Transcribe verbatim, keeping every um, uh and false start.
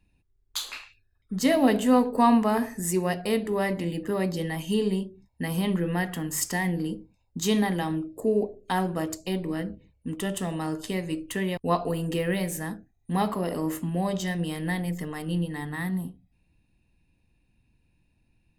Je, wajua kwamba Ziwa Edward lilipewa jina hili na Henry Morton Stanley, jina la mkuu Albert Edward, mtoto wa Malkia Victoria wa Uingereza, mwaka wa elfu moja mia nane themanini na nane?